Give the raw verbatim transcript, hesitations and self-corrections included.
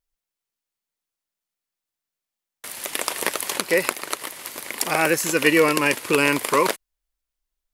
Okay, uh, this is a video on my Poulan Pro.